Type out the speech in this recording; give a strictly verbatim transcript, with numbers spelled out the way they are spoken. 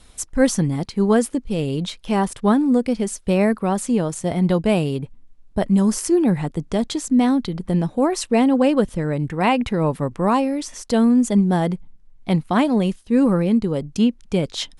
Personette, who was the page, cast one look at his fair Graciosa and obeyed. But no sooner had the Duchess mounted than the horse ran away with her and dragged her over briars, stones, and mud, and finally threw her into a deep ditch.